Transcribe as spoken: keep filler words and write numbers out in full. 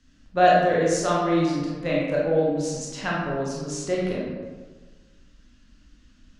but there is some reason to think that old Missus Temple was mistaken.